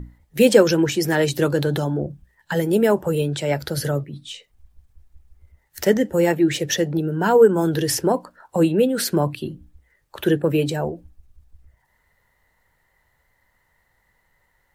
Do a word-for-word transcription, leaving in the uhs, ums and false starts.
Wiedział, że musi znaleźć drogę do domu, ale nie miał pojęcia, jak to zrobić. Wtedy pojawił się przed nim mały, mądry smok o imieniu Smoki, który powiedział: